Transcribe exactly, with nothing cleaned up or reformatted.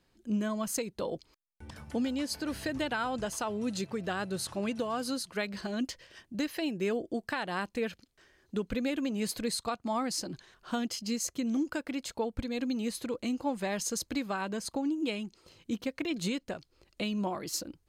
não aceitou. O ministro federal da Saúde e Cuidados com Idosos, Greg Hunt, defendeu o caráter do primeiro-ministro Scott Morrison. Hunt disse que nunca criticou o primeiro-ministro em conversas privadas com ninguém e que acredita em Morrison.